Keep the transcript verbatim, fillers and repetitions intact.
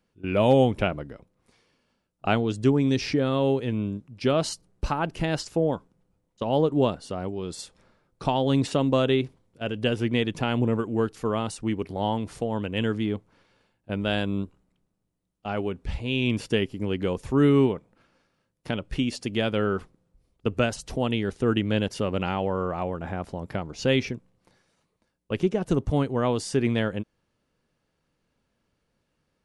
long time ago. I was doing this show in just podcast form. That's all it was. I was calling somebody at a designated time whenever it worked for us. We would long form an interview, and then I would painstakingly go through and kind of piece together the best twenty or thirty minutes of an hour, hour and a half long conversation. Like, it got to the point where I was sitting there and